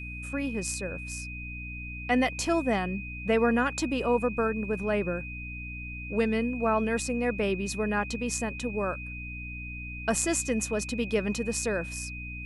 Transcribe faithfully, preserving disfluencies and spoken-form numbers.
free his serfs, and that till then they were not to be overburdened with labor. Women, while nursing their babies, were not to be sent to work. Assistance was to be given to the serfs,